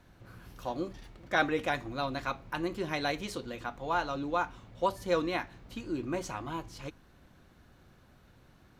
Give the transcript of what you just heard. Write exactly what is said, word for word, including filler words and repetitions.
ของการบริการของเรานะครับอันนั้นคือไฮไลท์ที่สุดเลยครับเพราะว่าเรารู้ว่าโฮสเทลเนี่ยที่อื่นไม่สามารถใช้